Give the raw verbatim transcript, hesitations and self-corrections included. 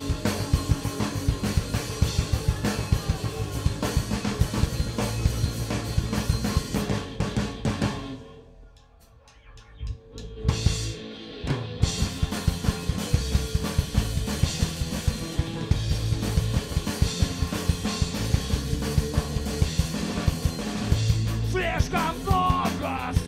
Слишком много